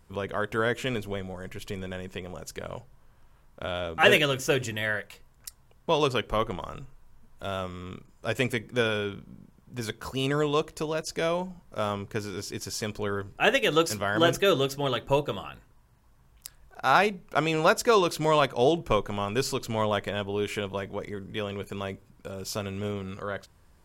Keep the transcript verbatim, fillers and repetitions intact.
like art direction is way more interesting than anything in Let's Go. Uh, I think it looks so generic. Well, it looks like Pokemon. Um, I think the the there's a cleaner look to Let's Go because um, it's it's a simpler. I think it looks Let's Go looks more like Pokemon. I I mean, Let's Go looks more like old Pokemon. This looks more like an evolution of like what you're dealing with in like uh, Sun and Moon or X.